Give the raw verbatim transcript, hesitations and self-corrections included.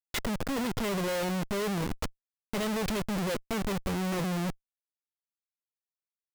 completely cleared away and they moved, and undertaken to get everything ready.